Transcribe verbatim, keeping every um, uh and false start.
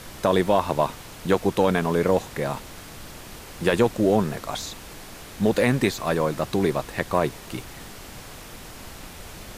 Tämä oli vahva, joku toinen oli rohkea ja joku onnekas. Mut entisajoilta tulivat he kaikki.